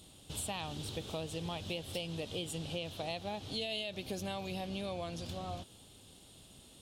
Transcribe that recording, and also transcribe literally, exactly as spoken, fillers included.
sounds, because it might be a thing that isn't here forever. Yeah, yeah, because now we have newer ones as well.